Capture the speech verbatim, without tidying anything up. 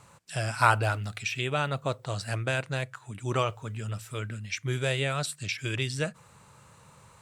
Ádámnak és Évának adta, az embernek, hogy uralkodjon a földön és művelje azt, és őrizze.